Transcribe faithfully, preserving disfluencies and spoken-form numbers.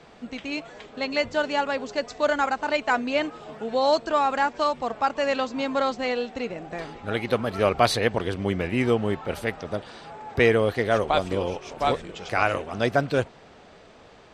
Tití, Lenglet, Jordi Alba y Busquets fueron a abrazarle y también hubo otro abrazo por parte de los miembros del Tridente. No le quito mérito al pase, ¿eh? Porque es muy medido, muy perfecto, tal. Pero es que claro, espacios, cuando espacios, espacios. Claro, cuando hay tanto